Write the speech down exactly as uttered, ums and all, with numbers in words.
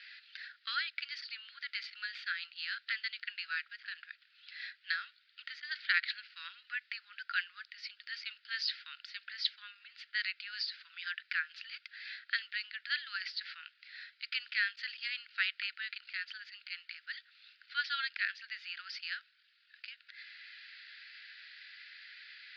Or you can just remove the decimal sign here and then you can divide with one hundred. Now, this is a fractional form, but they want to convert this into the simplest form. Simplest form means the reduced form. You have to cancel it and bring it to the lowest form. You can cancel here in five table, you can cancel this in ten table. First I want to cancel the zeros here. Okay.